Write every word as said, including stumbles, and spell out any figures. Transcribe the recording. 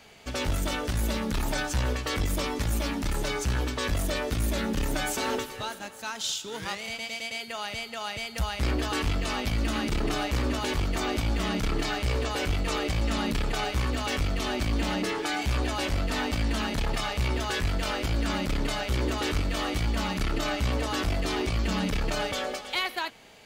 Da cachorra, melhor, melhor, melhor, melhor, melhor, melhor, melhor, melhor, essa